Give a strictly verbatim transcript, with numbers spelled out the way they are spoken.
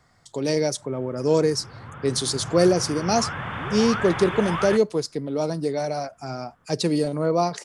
colegas, colaboradores, en sus escuelas y demás. Y cualquier comentario, pues que me lo hagan llegar a, a h villanueva